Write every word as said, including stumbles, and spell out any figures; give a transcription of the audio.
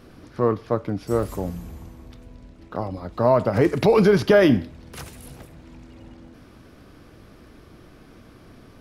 Full fucking circle. Oh my god, I hate the buttons of this game!